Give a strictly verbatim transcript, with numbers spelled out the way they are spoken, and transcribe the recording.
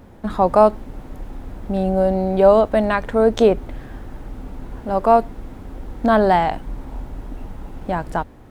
เขาก็มีเงินเยอะเป็นนักธุรกิจแล้วก็นั่นแหละอยากจับ